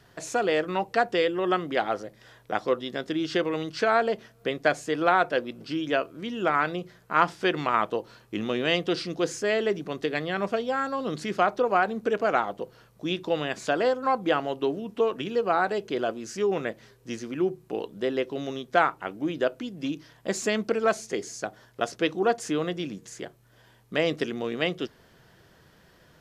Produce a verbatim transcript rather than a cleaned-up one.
Salerno Catello Lambiase. La coordinatrice provinciale pentastellata Virgilia Villani ha affermato: il Movimento cinque Stelle di Pontecagnano Faiano non si fa trovare impreparato. Qui come a Salerno abbiamo dovuto rilevare che la visione di sviluppo delle comunità a guida P D è sempre la stessa, la speculazione edilizia. Mentre il Movimento